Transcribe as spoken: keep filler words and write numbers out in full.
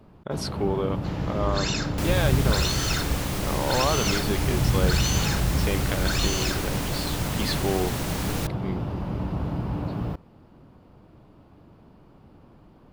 That's cool though. Um, yeah, you know, a lot of music is like the same kind of theme, you know, just peaceful.